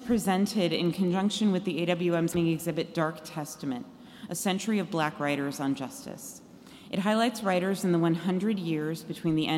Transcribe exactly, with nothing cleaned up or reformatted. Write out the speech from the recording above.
presented in conjunction with the A W M's exhibit Dark Testament, A Century of Black Writers on Justice. It highlights writers in the one hundred years between the end